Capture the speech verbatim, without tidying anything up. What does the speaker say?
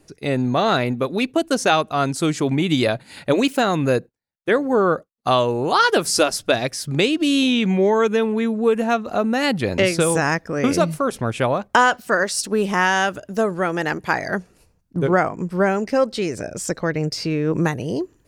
in mind, but we put this out on social media, and we found that there were a lot of suspects, maybe more than we would have imagined. Exactly. So who's up first, Marcella? Up first, we have the Roman Empire. The- Rome. Rome killed Jesus, according to many.